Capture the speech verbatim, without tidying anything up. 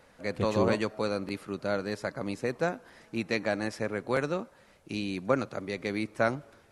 Que Qué todos chulo. ellos puedan disfrutar de esa camiseta y tengan ese recuerdo. Y bueno, también que vistan